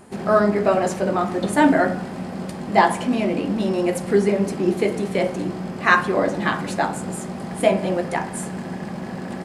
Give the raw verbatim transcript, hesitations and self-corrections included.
earned your bonus for the month of December, that's community, meaning it's presumed to be fifty fifty, half yours and half your spouse's. Same thing with debts.